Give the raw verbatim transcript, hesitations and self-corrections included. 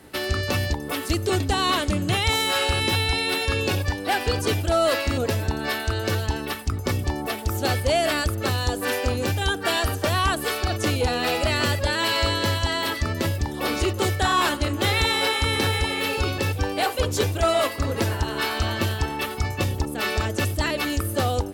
Se tu tá neném, eu vim te procurar. Vamos fazer as pazes, tenho tantas frases pra te agradar. Onde tu tá neném, eu vim te procurar. Saudade sai, me solta